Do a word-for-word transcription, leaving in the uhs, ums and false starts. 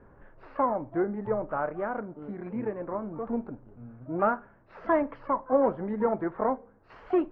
cent deux millions d'ariary ny tirelira ny androany ny tontony na cinq cent onze millions de francs six